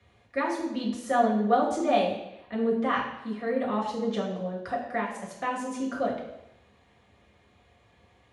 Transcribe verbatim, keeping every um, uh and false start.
Grass would be selling well today, and with that, he hurried off to the jungle and cut grass as fast as he could.